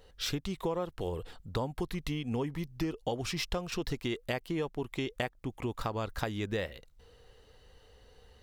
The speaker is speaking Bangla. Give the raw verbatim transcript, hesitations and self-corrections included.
সেটি করার পর, দম্পতিটি নৈবেদ্যের অবশিষ্টাংশ থেকে একে অপরকে এক টুকরো খাবার খাইয়ে দেয়।